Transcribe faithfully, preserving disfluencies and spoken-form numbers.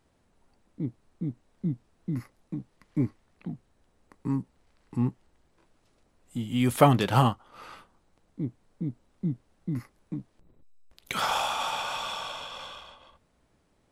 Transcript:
You found it, huh?